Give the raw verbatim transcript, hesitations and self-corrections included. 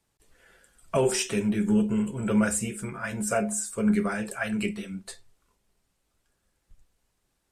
Aufstände wurden unter massivem Einsatz von Gewalt eingedämmt.